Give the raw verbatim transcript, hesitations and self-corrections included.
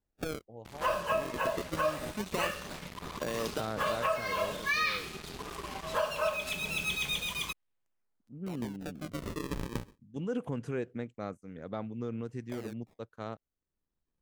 Oha. Gel. Ee, daha daha sayılır. Hmm. Bunları kontrol etmek lazım ya. Ben bunları not ediyorum mutlaka.